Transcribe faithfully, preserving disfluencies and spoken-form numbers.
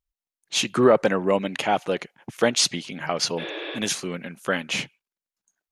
She grew up in a Roman Catholic, French-speaking household and is fluent in French.